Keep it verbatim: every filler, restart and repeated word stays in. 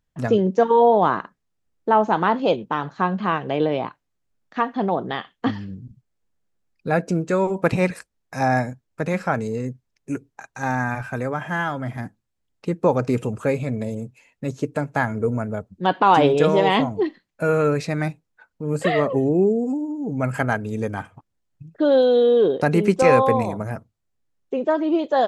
อย่างจิงโจ้อ่ะเราสามารถเห็นตามข้างทางได้เลยอ่ะข้างถนนน่ะ อืมแล้วจิงโจ้ประเทศอ่าประเทศเขานี้อ่าเขาเรียกว่าห้าวไหมฮะที่ปกติผมเคยเห็นในในคลิปต่างๆดูเหมือนแบบมาต่อยจิงโจ้อย่างงี้ใช่ไหม ของเออใช่ไหมผมรู้สึกว่าอู้มันขนาดนี้เลยนะคือตอนที่พี่เจจิงโจ้อเป็นยังไงบ้างครับจิงโจ้ที่พี่เจอ